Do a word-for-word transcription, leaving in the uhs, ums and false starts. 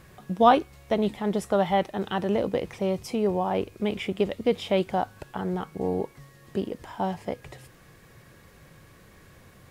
white, then you can just go ahead and add a little bit of clear to your white. Make sure you give it a good shake up, and that will be perfect.